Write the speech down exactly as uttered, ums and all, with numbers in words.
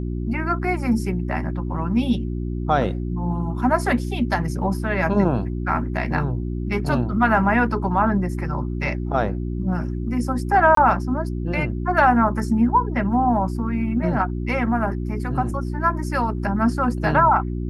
留学エージェンシーみたいなところに、はい。もう話を聞きに行ったんですよ。オーストラリアってどうですかみたいな。うん。で、ちょっとまだ迷うとこもあるんですけどって。はい。うん、で、そしたら、その、で、うん。ただ、あの、私、日本でもそういう夢があって、まだ定常活動中なんですよって話をしたら、